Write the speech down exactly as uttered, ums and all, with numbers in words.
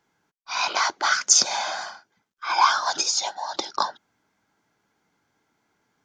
Elle appartient à l'arrondissement de Campos.